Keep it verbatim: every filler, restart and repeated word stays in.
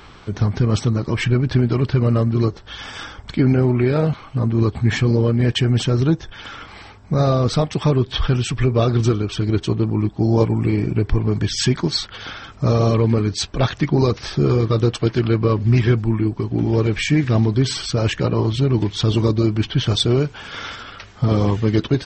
ამ თემასთან დაკავშირებით, იმიტომ რომ თემა ნამდვილად მტკივნეულია, ნამდვილად მნიშვნელოვანია ჩემის აზრით. სამწუხაროდ ხელისუფლება აგრძელებს ეგრეთ წოდებული კულუარული რეფორმების ციკლს, რომელიც პრაქტიკულად გადაწყვეტილება მიღებული უკვე კულუარებში გამოდის სააშკარაოზე, როგორც საზოგადოებისთვის, ასევე მეგეთყვით